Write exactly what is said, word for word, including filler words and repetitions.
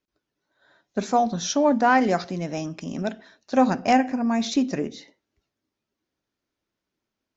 Der falt in soad deiljocht yn 'e wenkeamer troch in erker mei sydrút.